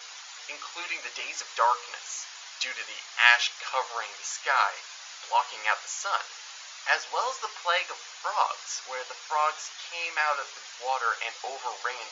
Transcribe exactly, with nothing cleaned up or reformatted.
including the days of darkness due to the ash covering the sky, blocking out the sun, as well as the plague of frogs, where the frogs came out of the water and overran